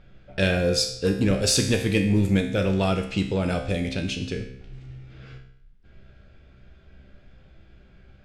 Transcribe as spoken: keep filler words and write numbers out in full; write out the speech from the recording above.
as a, you know, a significant movement that a lot of people are now paying attention to.